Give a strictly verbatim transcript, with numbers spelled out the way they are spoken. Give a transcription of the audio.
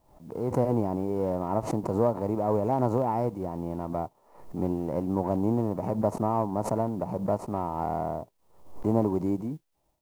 ايه تاني يعني؟ ايه معرفش، انت ذوقك غريب قوي. لا انا ذوقي عادي يعني. انا ب... من المغنيين اللي بحب اسمعهم مثلا بحب اسمع آه، دينا الوديدي.